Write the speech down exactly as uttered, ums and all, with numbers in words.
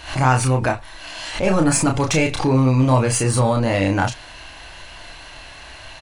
razloga. Evo nas na početku nove sezone naše